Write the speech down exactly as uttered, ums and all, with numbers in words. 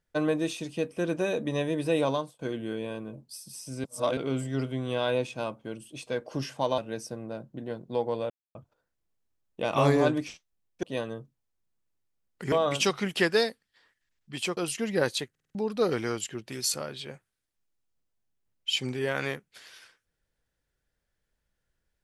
Sosyal medya şirketleri de bir nevi bize yalan söylüyor yani. S- Sizi sadece özgür dünyaya şey yapıyoruz. İşte kuş falan resimde biliyorsun logolar. Yani al- Aynen. halbuki yani. Şu Yo- an Birçok ülkede birçok özgür gerçek. Burada öyle özgür değil sadece. Şimdi yani